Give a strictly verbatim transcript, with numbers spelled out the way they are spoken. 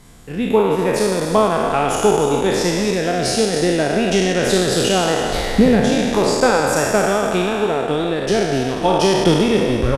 riqualificazione urbana ha lo scopo di perseguire la missione della rigenerazione sociale. Nella circostanza è stato anche inaugurato il giardino oggetto di recupero